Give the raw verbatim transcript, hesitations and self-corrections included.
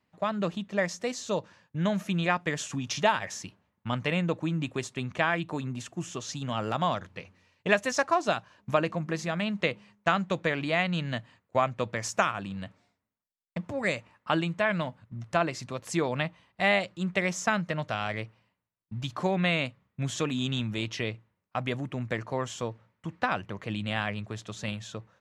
quando Hitler stesso non finirà per suicidarsi, mantenendo quindi questo incarico indiscusso sino alla morte. E la stessa cosa vale complessivamente tanto per Lenin quanto per Stalin. Eppure, all'interno di tale situazione, è interessante notare di come Mussolini invece abbia avuto un percorso tutt'altro che lineare in questo senso.